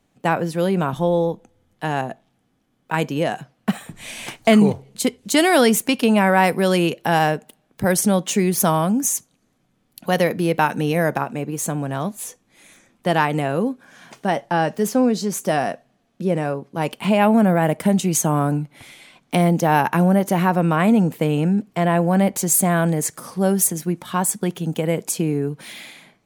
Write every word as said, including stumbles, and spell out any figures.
that was really my whole uh, idea. And cool. g- generally speaking, I write really uh, personal, true songs, whether it be about me or about maybe someone else that I know. But uh, this one was just, uh, you know, like, hey, I want to write a country song, and uh, I want it to have a mining theme, and I want it to sound as close as we possibly can get it to